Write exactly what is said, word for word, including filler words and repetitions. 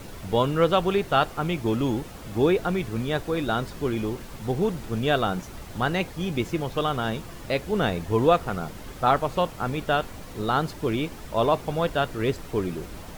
বনৰজা বুলি তাত আমি গ'লোঁ, গৈ আমি ধুনীয়াকৈ লাঞ্চ কৰিলোঁ, বহুত ধুনীয়া লাঞ্চ মানে কি বেছি মছলা নাই, একো নাই, ঘৰুৱা খানা। তাৰপাছত আমি তাত লাঞ্চ কৰি অলপ সময় তাত ৰেষ্ট কৰিলোঁ